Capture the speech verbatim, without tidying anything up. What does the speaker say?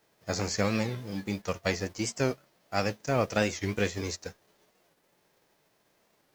Essencialment un pintor paisatgista adepte a la tradició impressionista.